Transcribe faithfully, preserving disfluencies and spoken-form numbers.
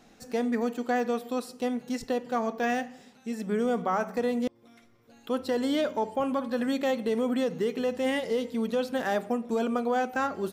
Scam भी हो चुका है दोस्तों। स्कैम किस टाइप का होता है इस वीडियो में बात करेंगे। तो चलिए ओपन बॉक्स डिलीवरी का एक डेमो वीडियो देख लेते हैं। एक यूजर्स ने आईफोन ट्वेल्व मंगवाया था, उस